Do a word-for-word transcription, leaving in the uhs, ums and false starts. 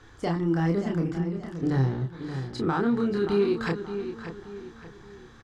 않은가 이런 생각이 듭니다. 네. 지금 많은 분들이 가,